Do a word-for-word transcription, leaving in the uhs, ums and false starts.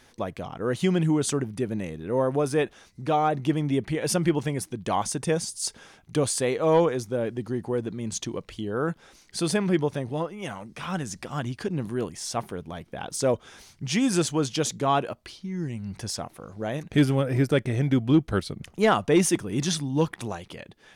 like God, or a human who was sort of divinated? Or was it God giving the appear? Some people think it's the Docetists. Doseo is the, the Greek word that means to appear. So some people think, well, you know, God is God. He couldn't have really suffered like that. So Jesus was just God appearing to suffer, right? He was, one, he was like a Hindu blue person. Yeah, basically. He just looked like it.